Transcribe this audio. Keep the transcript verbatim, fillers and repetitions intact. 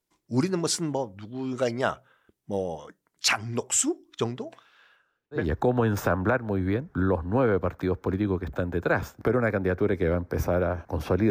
우리는 무슨 뭐 누구가 있냐? 뭐 장녹수 정도? Y a cómo ensamblar muy bien los nueve partidos políticos que están detrás, pero una candidatura que va a empezar a consolidar.